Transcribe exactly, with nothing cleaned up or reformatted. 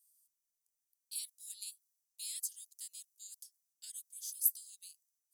এর ফলে পেঁয়াজ রপ্তানির পথ আরও প্রশস্ত হবে।